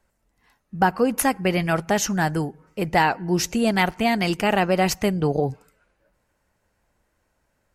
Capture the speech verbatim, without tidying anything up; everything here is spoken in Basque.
Bakoitzak bere nortasuna du, eta guztien artean elkar aberasten dugu.